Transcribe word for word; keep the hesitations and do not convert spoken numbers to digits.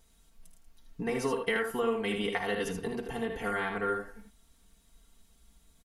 Nasal airflow may be added as an independent parameter.